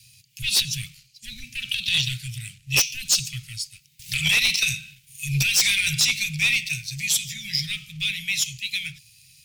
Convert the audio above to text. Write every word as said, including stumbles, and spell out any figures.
Pot să fac. Mă cumpăr tot aici dacă vreau. Deci pot să fac asta. Dar merită? Îmi dați garanții că merită să vin să fiu înjurat pe banii mei, să o pică mea?